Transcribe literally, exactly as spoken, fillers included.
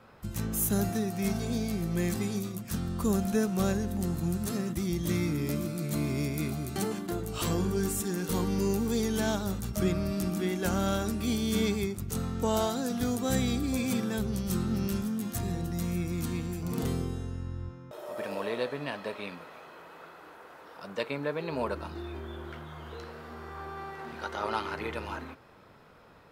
සඳදී මෙවි කොඳ මල් මුහුණ දිලේ හවස හමු වෙලා වෙන් වෙලා ගියේ පාළුවයි ලංකලේ අපිට මොලේ ලැබෙන්නේ අත්දැකීම් අත්දැකීම් ලැබෙන්නේ මෝඩකම්. මේ කතාව නම් හරියටම හරියි.